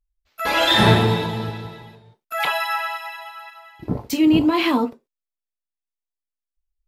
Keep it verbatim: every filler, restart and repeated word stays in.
Do you need my help?